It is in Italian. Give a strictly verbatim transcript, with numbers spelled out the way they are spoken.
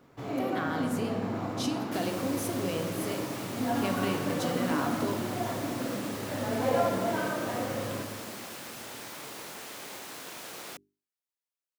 Analisi circa le conseguenze che avrebbe generato